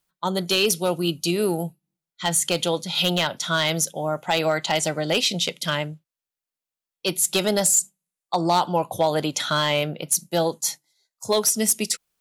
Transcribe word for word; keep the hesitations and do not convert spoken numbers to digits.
on the days where we do have scheduled hangout times or prioritize our relationship time, it's given us a lot more quality time. It's built closeness between